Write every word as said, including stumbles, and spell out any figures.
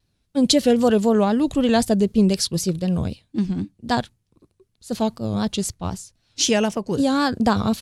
În ce fel vor evolua lucrurile, asta depinde exclusiv de noi. Uh-huh. Dar să facă acest pas. Și el a făcut. Ea, da, a